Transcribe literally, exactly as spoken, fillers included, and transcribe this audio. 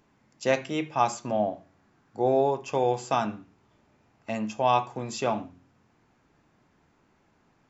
Jacki Passmore, Goh Choo San, and Chua Koon Siong.